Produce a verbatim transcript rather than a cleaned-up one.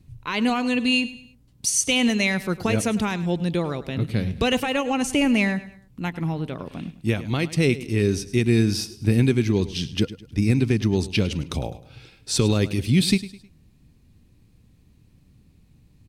I know I'm going to be standing there for quite yep. some time holding the door open. Okay. But if I don't want to stand there, I'm not going to hold the door open. Yeah, yeah my, my take, take is it is the individual's ju- the individual's judgment call. So like if you see